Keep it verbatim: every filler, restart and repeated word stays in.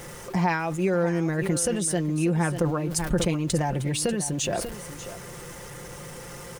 have, you're an American citizen, you have the rights pertaining to that of your citizenship.